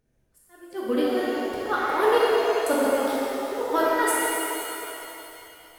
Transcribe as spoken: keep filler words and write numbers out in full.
ଦସ୍ତାବିଜ ଗୁଡ଼ିକରେ ଥିବା ଅନେକ ଶବ୍ଦ ଦେଖି ମୁଁ ହତାଶ।